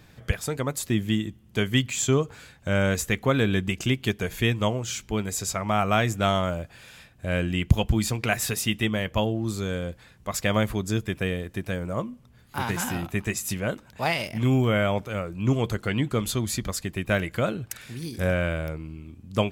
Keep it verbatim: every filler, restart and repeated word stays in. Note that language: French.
Personne, comment tu t'es vé- t'as vécu ça? Euh, c'était quoi le, le déclic que tu as fait? Non, je suis pas nécessairement à l'aise dans euh, euh, les propositions que la société m'impose. Euh, parce qu'avant, il faut dire que tu étais un homme. Tu étais Steven. Ouais. Nous, euh, on, euh, nous, on t'a connu comme ça aussi parce que tu étais à l'école. Oui. Euh, donc,